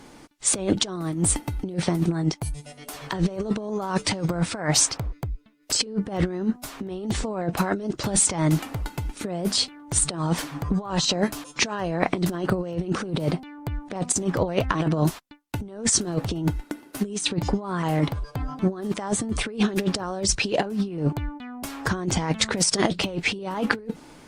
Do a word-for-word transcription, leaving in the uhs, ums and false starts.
Saint John's, Newfoundland. Available October first. two bedroom, main floor apartment plus den. Fridge, stove, washer, dryer and microwave included. Betsnikoyatable. No smoking. Lease required. one thousand three hundred dollars P O U. Contact Krista at K P I Group.